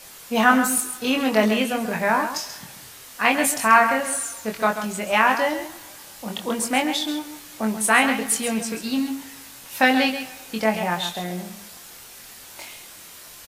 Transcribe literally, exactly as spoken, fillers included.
Wir haben es eben in der Lesung gehört. Eines Tages wird Gott diese Erde und uns Menschen und seine Beziehung zu ihm völlig wiederherstellen.